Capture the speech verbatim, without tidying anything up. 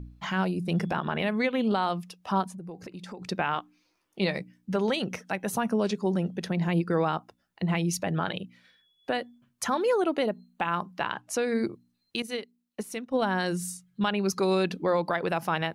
how you think about money. And I really loved parts of the book that you talked about, you know, the link, like the psychological link between how you grew up and how you spend money. But tell me a little bit about that. So is it as simple as money was good, we're all great with our finance,